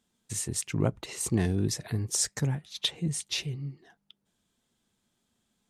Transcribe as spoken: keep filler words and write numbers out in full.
The physicist rubbed his nose and scratched his chin.